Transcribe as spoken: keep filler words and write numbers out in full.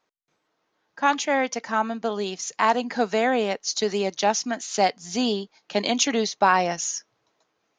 Contrary to common beliefs, adding covariates to the adjustment set Z can introduce bias.